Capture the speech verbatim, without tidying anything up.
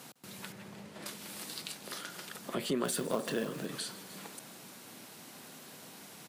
I keep myself up to date on things.